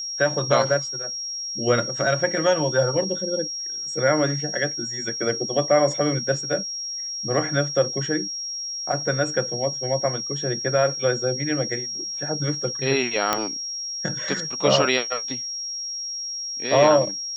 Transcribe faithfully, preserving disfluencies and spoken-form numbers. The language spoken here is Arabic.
تاخد بقى صح. درس ده. وانا فانا فاكر بقى الموضوع يعني برضه، خلي بالك الثانويه العامه دي في حاجات لذيذه كده. كنت بطلع انا واصحابي من الدرس ده، نروح نفطر كشري. حتى الناس كانت في مط- في مطعم الكشري كده، عارف اللي هو ازاي، مين المجانين دول، في حد بيفطر كشري؟ ايه يا عم، تفطر اه. كشري يا ابني؟ ايه يا اه عم؟